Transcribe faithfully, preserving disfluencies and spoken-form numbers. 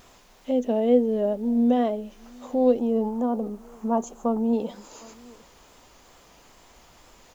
It is me who is not much for me.